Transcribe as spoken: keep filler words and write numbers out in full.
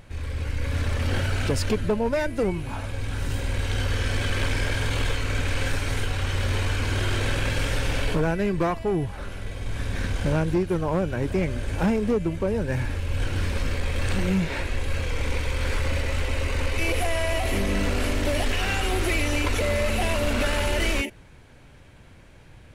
Just keep the momentum. Wala na yung Baku na nandito noon, I think. Ah, hindi, doon pa yun eh. Okay.